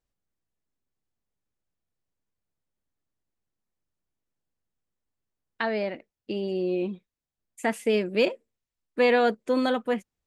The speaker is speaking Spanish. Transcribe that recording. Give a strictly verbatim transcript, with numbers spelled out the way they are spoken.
A ver, eh, o sea, se ve, pero tú no lo puedes.